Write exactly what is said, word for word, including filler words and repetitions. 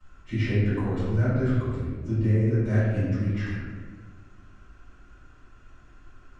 She shaped her course without difficulty the day that that entry triggered.